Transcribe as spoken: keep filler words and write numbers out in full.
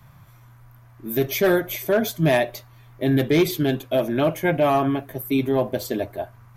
The church first met in the basement of Notre Dame Cathedral Basilica.